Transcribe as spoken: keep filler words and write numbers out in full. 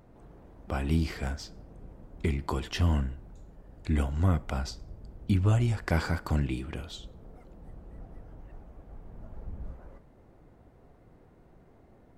valijas, el colchón, los mapas y varias cajas con libros.